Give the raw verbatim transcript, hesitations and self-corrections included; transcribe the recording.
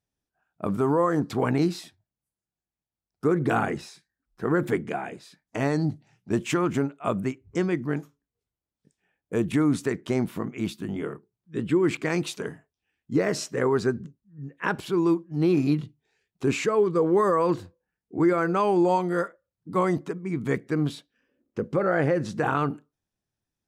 of the Roaring Twenties, good guys, terrific guys, and the children of the immigrant uh, Jews that came from Eastern Europe, the Jewish gangster. Yes, there was an absolute need to show the world we are no longer going to be victims, to put our heads down